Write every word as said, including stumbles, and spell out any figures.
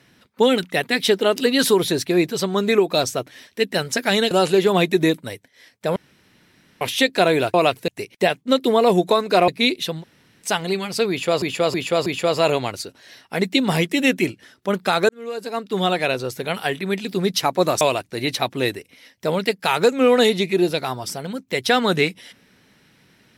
पण त्या त्या क्षेत्रातले जे सोर्सेस किंवा इथं संबंधी लोक असतात ते त्यांचं काही ना असल्याशिवाय माहिती देत नाहीत. त्यामुळे क्रॉस चेक करावी लागतं ते. त्यातनं तुम्हाला हुक ऑन करावं की शंभर चांगली माणसं, विश्वास विश्वास विश्वास विश्वासार्ह माणसं, आणि ती माहिती देतील, पण कागद मिळवायचं काम तुम्हाला करायचं असतं. कारण अल्टिमेटली तुम्ही छापत असावं लागतं जे छापलंय ते. त्यामुळे ते कागद मिळवणं हे जिकिरीचं काम असतं. आणि मग त्याच्यामध्ये